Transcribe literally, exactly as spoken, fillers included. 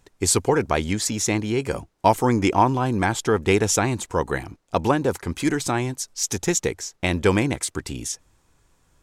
is supported by U C San Diego, offering the online Master of Data Science program, a blend of computer science, statistics, and domain expertise.